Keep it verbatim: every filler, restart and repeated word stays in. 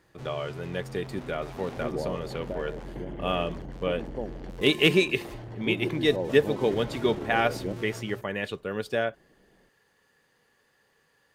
dollars, and then next day two thousand, four thousand, so on and so forth. Um, but it, it, I mean, it can get difficult once you go past basically your financial thermostat.